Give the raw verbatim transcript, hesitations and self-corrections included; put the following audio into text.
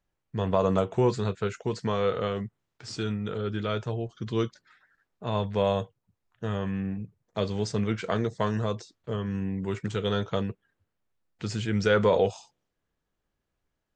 Man war dann da kurz und hat vielleicht kurz mal ein äh, bisschen äh, die Leiter hochgedrückt. Aber ähm, also wo es dann wirklich angefangen hat, ähm, wo ich mich erinnern kann, dass ich eben selber auch